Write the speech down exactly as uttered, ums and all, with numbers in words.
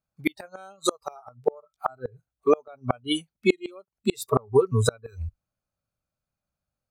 बिथाङा ज'धा आकबर आरो लगान बादि पिरियड पिसफोरावबो नुजादों।